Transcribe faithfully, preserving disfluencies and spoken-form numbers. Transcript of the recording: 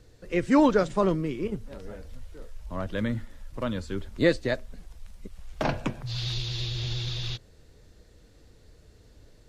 If you'll just follow me. Yes, right. Sure. All right, Lemmy. Put on your suit. Yes, Jet.